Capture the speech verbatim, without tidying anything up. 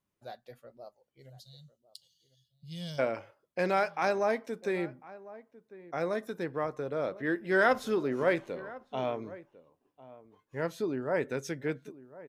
that different level. You know what I'm saying? Yeah. And I, I like that they I, I like that they I like that they brought that up. You're you're absolutely right though. You're absolutely um, right though. Um, you're absolutely right. That's a good th-